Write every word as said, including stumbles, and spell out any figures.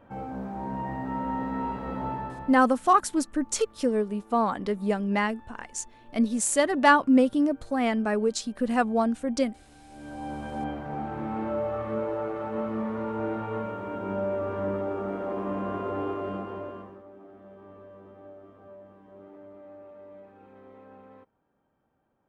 Now the fox was particularly fond of young magpies, and he set about making a plan by which he could have one for dinner.